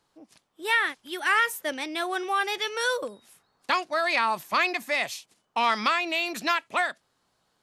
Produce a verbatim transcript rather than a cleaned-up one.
Yeah, you asked them and no one wanted to move. Don't worry, I'll find a fish. Or my name's not Plurp.